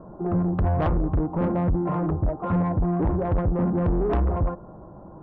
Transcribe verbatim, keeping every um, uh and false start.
Bang the color behind the color.